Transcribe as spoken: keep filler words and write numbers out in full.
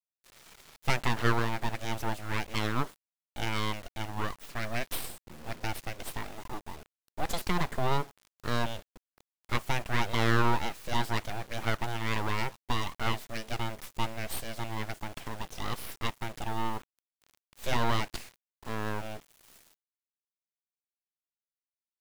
Think of where we're all going to games is right now, and in what three weeks, the best game to start the whole thing. Which is kind of cool. Um, I think right now it feels like it would be happening right away, but as we get into the new season and everything kind of adjusts, I think it'll feel like, um,